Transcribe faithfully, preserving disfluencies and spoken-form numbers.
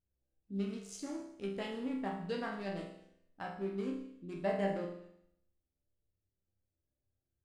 L'émission est animée par deux marionnettes, appelées les Badaboks.